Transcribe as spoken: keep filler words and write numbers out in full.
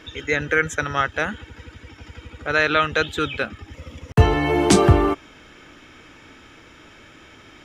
ఇది ఎంట్రన్స్ అన్నమాట కదా, ఎలా ఉంటుందో చూద్దాం.